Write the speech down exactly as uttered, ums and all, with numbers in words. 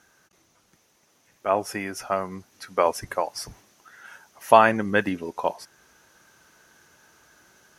Balsey is home to Balsey Castle, a fine medieval castle.